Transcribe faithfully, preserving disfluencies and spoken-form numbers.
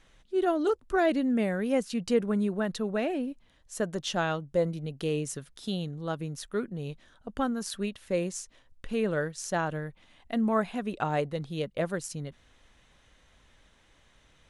"You don't look bright and merry as you did when you went away," said the child, bending a gaze of keen, loving scrutiny upon the sweet face, paler, sadder, and more heavy-eyed than he had ever seen it.